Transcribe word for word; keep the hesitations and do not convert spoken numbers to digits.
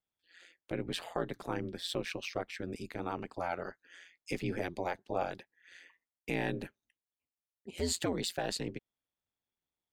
But it was hard to climb the social structure and the economic ladder if you had black blood. And his story is fascinating